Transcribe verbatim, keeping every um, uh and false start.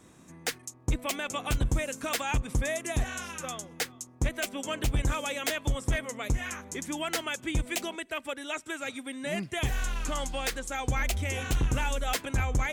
If I'm ever unafraid of cover, I'll be fair that. Haters be wondering how I am everyone's favorite. If you want on my P, if you go meet them for the last place, I urinate that. Convoy, that's how I came. Loud up and how I